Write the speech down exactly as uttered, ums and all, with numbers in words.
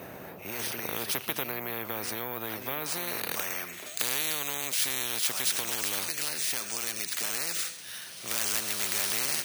Io recepito nelle mie vasi o dei vasi e io non ci recepisco nulla.